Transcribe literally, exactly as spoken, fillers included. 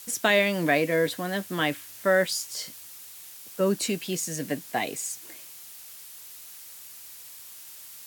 Aspiring writers, one of my first go-to pieces of advice.